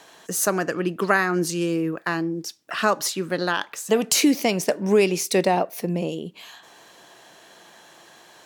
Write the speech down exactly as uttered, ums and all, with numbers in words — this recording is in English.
somewhere that really grounds you and helps you relax. There were two things that really stood out for me.